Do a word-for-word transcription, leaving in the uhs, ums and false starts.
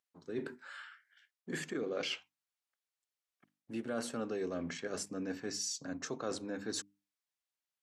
toplayıp üflüyorlar. Vibrasyona dayalan bir şey aslında nefes, yani çok az bir nefes